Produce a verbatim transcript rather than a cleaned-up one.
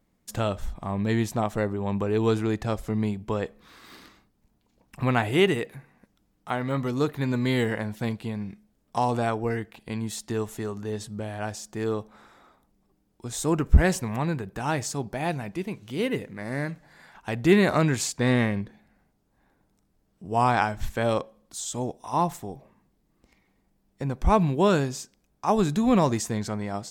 It's tough. Um, maybe it's not for everyone, but it was really tough for me. But when I hit it, I remember looking in the mirror and thinking, all that work and you still feel this bad. I still was so depressed and wanted to die so bad, and I didn't get it, man. I didn't understand why I felt so awful. And the problem was, I was doing all these things on the outside.